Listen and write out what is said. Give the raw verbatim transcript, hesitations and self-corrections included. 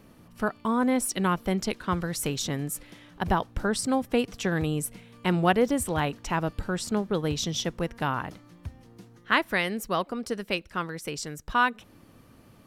for honest and authentic conversations about personal faith journeys and what it is like to have a personal relationship with God. Hi, friends. Welcome to the Faith Conversations podcast.